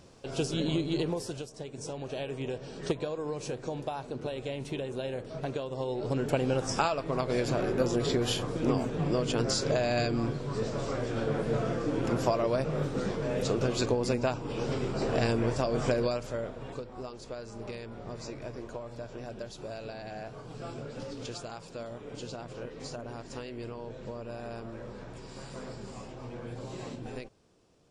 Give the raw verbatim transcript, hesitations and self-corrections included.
Just you, you, it must have just taken so much out of you to, to go to Russia, come back and play a game two days later and go the whole one hundred twenty minutes. Ah, look, we're not going to use that. That was an excuse. No, no chance. Um, I'm far away. Sometimes it goes like that. Um, we thought we played well for good long spells in the game. Obviously, I think Cork definitely had their spell uh, just after, just after the start of half time, you know. But um, I think.